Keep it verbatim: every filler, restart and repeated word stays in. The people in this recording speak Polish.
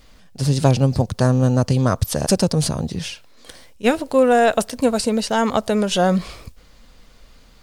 dosyć ważnym punktem na tej mapce. Co ty o tym sądzisz? Ja w ogóle ostatnio właśnie myślałam o tym, że